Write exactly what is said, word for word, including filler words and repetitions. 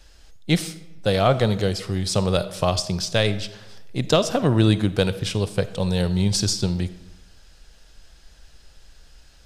If they are going to go through some of that fasting stage, it does have a really good beneficial effect on their immune system.